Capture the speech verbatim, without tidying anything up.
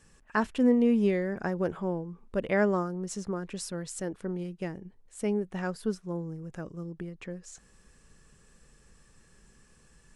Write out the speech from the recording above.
After the new year, I went home, but ere long Missus Montresor sent for me again, saying that the house was lonely without little Beatrice.